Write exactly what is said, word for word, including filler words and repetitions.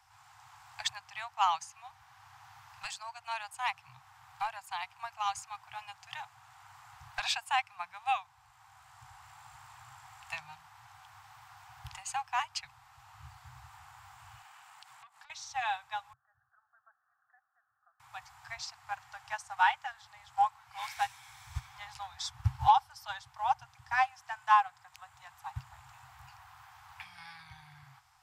Aš neturėjau klausimų, bet žinau, kad noriu atsakymą. Noriu atsakymą į klausimą, kurio neturiu. Ir aš atsakymą gavau. Tai va. Tiesiog ačiū. Kas čia, galbūt trumpai pasakyti, kas čia, kas čia per tokią savaitę, žinai, žmogui klausant, nežinau, iš ofiso, iš proto, tai ką jūs ten darot, kad va tie atsakymai?